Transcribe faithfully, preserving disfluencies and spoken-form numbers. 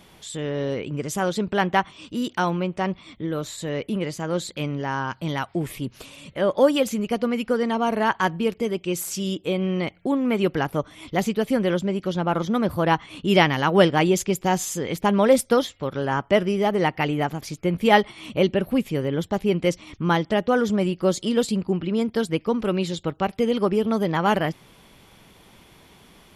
eh, ingresados en planta y aumentan los eh, ingresados en la, en la U C I. Eh, hoy el Sindicato Médico de Navarra advierte de que si en un medio plazo la situación de los médicos navarros no mejora, irán a la huelga. Y es que estas, están molestos por la pérdida de la calidad asistencial, el perjuicio de los pacientes, maltrato a los médicos y los incumplimientos de compromisos por parte del Gobierno de Navarra.